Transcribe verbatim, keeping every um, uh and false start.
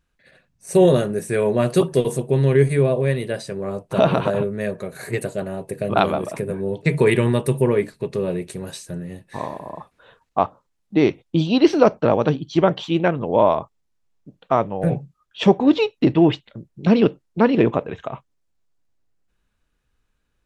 そうなんですよ。まあちょっとそこの旅費は親に出してもらったのはだいぶ迷惑がかけたかなって感じなんですまあまあまあ。けども、結構いろんなところ行くことができましたね。ああ。あ、で、イギリスだったら私一番気になるのは、あの、うん。食事ってどうし、何を、何が良かったですか？